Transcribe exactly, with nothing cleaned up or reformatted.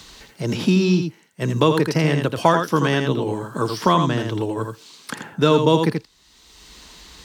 and he and Bo-Katan depart for Mandalore, or from Mandalore, though Bo-Katan